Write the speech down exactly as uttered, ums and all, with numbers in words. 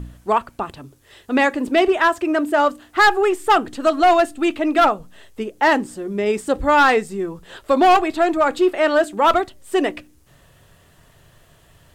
Rock bottom. Americans may be asking themselves, have we sunk to the lowest we can go? The answer may surprise you. For more, we turn to our chief analyst, Robert Sinek.